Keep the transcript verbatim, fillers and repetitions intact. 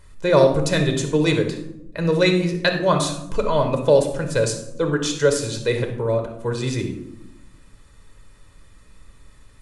They all pretended to believe it, and the ladies at once put on the false princess the rich dresses they had brought for Zizi.